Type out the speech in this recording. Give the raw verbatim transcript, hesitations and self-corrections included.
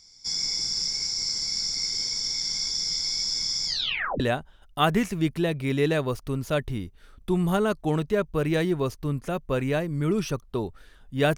आधीच विकल्या गेलेल्या वस्तूंसाठी तुम्हाला कोणत्या पर्यायी वस्तूंचा पर्याय मिळू शकतो याचा